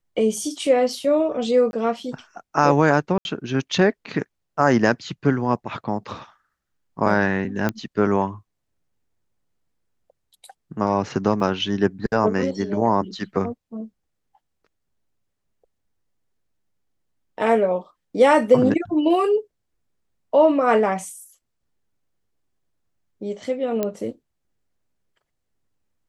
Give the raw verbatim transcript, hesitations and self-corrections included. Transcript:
et situation géographique. Ah ouais, attends, je, je check. Ah, il est un petit peu loin par contre. Ah, Ouais, il est un petit peu loin. Oh, c'est dommage. Il est bien, en mais fait, il est il loin un est- petit peu. Alors, il y a The On New est- Moon Omalas. Il est très bien noté.